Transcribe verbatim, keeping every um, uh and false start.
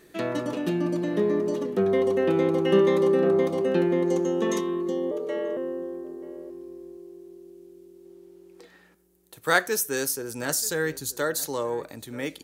To practice this, it is necessary to start slow and to make